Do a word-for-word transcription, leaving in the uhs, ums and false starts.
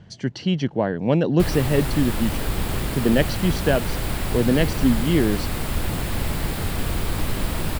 strategic wiring, one that looks ahead to the future, to the next few steps or the next few years.